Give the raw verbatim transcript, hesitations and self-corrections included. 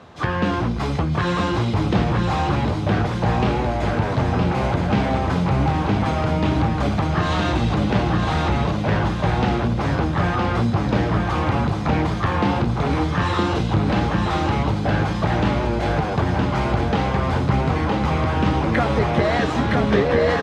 Catequese, catequese.